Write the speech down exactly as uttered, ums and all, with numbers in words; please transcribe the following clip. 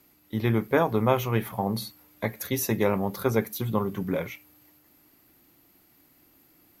Il est le père de Marjorie Frantz, actrice également très active dans le doublage.